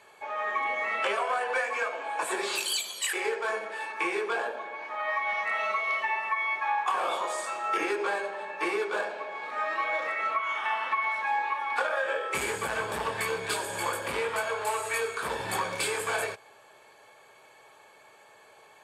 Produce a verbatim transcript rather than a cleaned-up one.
Everybody back up. I said, everybody, everybody. Uh, everybody, everybody. Hey, everybody wanna be a dope boy. Everybody wanna be a coke boy. Everybody.